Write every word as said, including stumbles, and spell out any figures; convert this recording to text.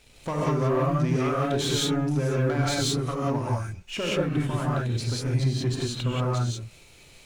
Farther on, the eyes assume their massive outline, sharply defined as the hazy distance horizon.